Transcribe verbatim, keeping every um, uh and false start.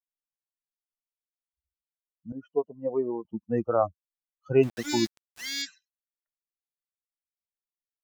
Ну и что-то мне вывело тут на экран. Хрень такую.